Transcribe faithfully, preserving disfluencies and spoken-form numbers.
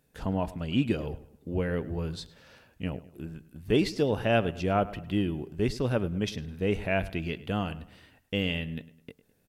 come off my ego, where it was, you know, they still have a job to do. They still have a mission they have to get done. And